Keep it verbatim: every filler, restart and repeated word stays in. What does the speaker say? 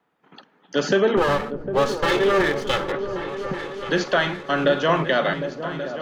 The Civil War was finally restarted, this time under John Garang.